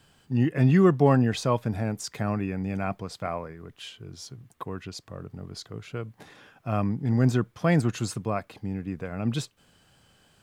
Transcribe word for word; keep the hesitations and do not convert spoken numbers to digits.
You, and you were born yourself in Hants County in the Annapolis Valley, which is a gorgeous part of Nova Scotia, um, in Windsor Plains, which was the Black community there. And I'm just